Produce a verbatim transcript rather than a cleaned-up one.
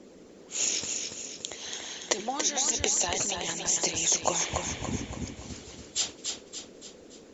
Ты можешь записать меня на стрижку?